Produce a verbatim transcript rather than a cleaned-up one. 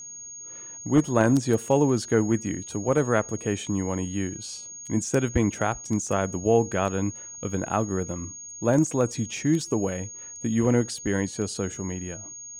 With Lens, your followers go with you to whatever application you want to use. And instead of being trapped inside the walled garden of an algorithm, Lens lets you choose the way that you want to experience your social media.